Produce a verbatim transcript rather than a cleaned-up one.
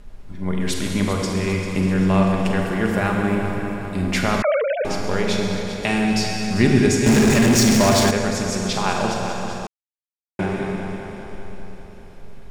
in what you're speaking about today, in your love and care for your family, in travel, exploration, and really this independence you fostered ever since a child.